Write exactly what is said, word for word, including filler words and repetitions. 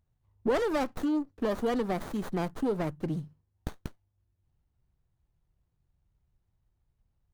one over two plus one over six na two over three.